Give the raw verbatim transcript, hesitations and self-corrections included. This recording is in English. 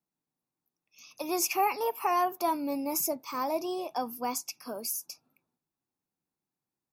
It is currently part of the municipality of West Coast.